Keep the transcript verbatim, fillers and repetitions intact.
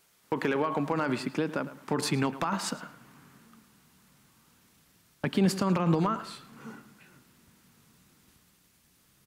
porque le voy a comprar una bicicleta por si no pasa. ¿A quién está honrando más?